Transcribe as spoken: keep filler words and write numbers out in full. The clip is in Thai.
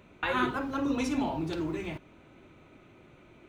แล้วแล้วมึงไม่ใช่หมอมึงจะรู้ได้ไง